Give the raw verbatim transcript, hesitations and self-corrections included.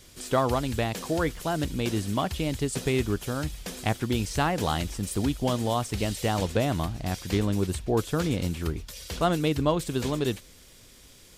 Star running back Corey Clement made his much-anticipated return after being sidelined since the Week one loss against Alabama after dealing with a sports hernia injury. Clement made the most of his limited